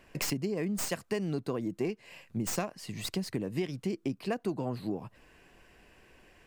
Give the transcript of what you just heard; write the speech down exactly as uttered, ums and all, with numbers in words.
accéder à une certaine notoriété. Mais ça, c'est jusqu'à ce que la vérité éclate au grand jour.